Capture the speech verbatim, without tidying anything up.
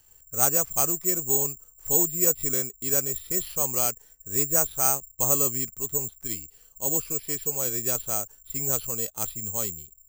রাজা ফারুকের বোন ফৌজিয়া ছিলেন ইরানের শেষ সম্রাট রেজা শাহ পাহলভীর প্রথম স্ত্রী। অবশ্য সে সময় রেজা শাহ সিংহাসনে আসীন হয়নি।